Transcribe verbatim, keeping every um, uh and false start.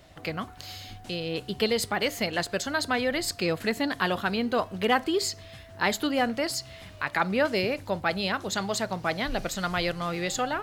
¿Qué no? Eh, ¿Y qué les parece? Las personas mayores que ofrecen alojamiento gratis a estudiantes a cambio de compañía, pues ambos se acompañan, la persona mayor no vive sola